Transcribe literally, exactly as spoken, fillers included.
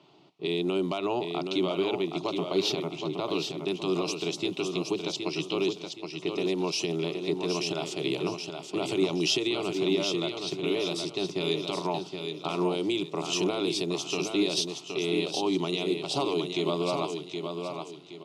Eh, no en vano, eh, aquí no va a haber veinticuatro países representados dentro de los trescientos cincuenta expositores que tenemos en la, que tenemos en la feria, ¿no? Una feria muy seria, una feria en la que se prevé la asistencia de en torno a nueve mil profesionales en estos días, eh, hoy, mañana y pasado, y que va a durar la